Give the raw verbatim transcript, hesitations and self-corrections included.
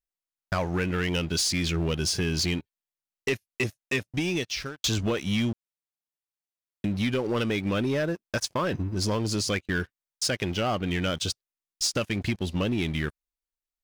how rendering unto Caesar what is his. You know, if if if being a church is what you and you don't want to make money at it, that's fine, as long as it's like your second job and you're not just stuffing people's money into your